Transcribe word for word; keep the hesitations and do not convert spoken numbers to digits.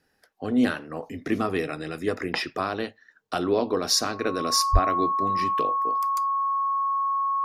Ogni anno, in primavera nella via principale, ha luogo la sagra dell'asparago pungitopo.